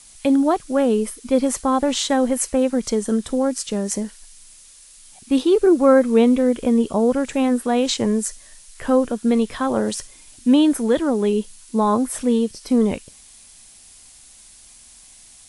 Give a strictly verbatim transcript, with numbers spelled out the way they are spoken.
In what ways did his father show his favoritism towards Joseph? The Hebrew word rendered in the older translations, coat of many colors, means literally long-sleeved tunic.